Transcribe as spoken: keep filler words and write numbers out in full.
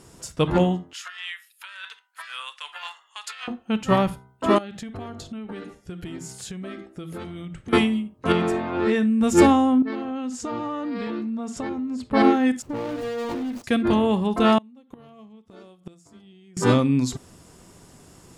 The poultry fed, fill the water, drive, try to partner with the beasts to make the food we eat. In the summer sun, in the sun's bright sun, can pull down the growth of the seasons.